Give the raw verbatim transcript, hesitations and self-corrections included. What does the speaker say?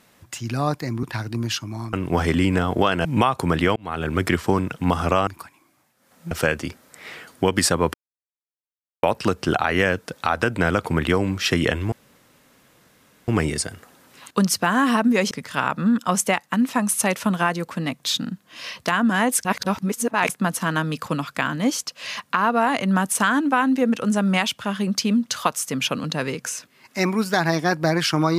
تیلات امروز تقدیم شما وهلينا وأنا معكم اليوم على الميكروفون مهران فادي. وبسبب عطلة الأعياد أعددنا لكم اليوم شيئا مميزا. Und zwar haben wir euch gegraben aus der Anfangszeit von Radio Connection. Damals gab es doch Marzahn am Mikro noch gar nicht, aber in Marzahn waren wir mit unserem mehrsprachigen Team trotzdem schon unterwegs. امروز در حقیقت برای شما